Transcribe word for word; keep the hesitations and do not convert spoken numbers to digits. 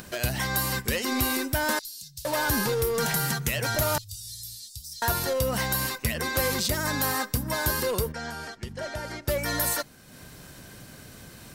Vem me dar o amor, quero provar sabor, quero beijar na tua boca, me entregar de bem nessa